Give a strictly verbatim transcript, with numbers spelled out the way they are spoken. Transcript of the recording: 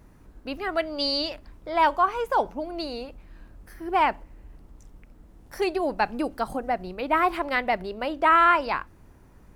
บีฟงานวันนี้แล้วก็ให้ส่งพรุ่งนี้คือแบบคืออยู่แบบอยู่กับคนแบบนี้ไม่ได้ทำงานแบบนี้ไม่ได้อ่ะ